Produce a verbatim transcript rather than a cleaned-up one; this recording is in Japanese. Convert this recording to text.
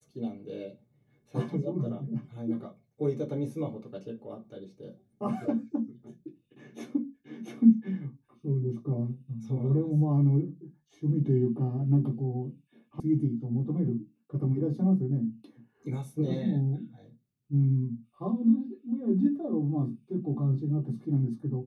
好きなんで、最近だったら、はい、なんか折りたたみスマホとか結構あったりして。そうですか。俺もまああの趣味というか、なんかこう、アクティビティと求める方もいらっしゃいますよね。いますね。はい、うん、ハードウェア自体はまあ結構関心があって好きなんですけど、